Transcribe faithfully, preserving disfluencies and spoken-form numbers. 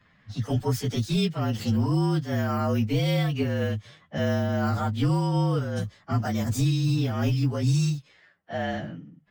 qui composent cette équipe, un Greenwood, un Højbjerg, euh, euh, un Rabiot, euh, un Balerdi, un Eli Wahi. Euh,